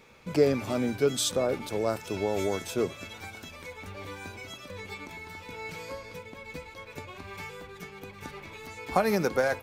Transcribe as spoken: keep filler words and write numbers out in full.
Game hunting didn't start until after World War Two. Hunting in the back